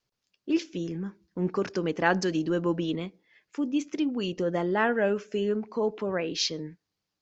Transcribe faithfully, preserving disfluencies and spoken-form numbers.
Il film, un cortometraggio di due bobine, fu distribuito dall'Arrow Film Corporation.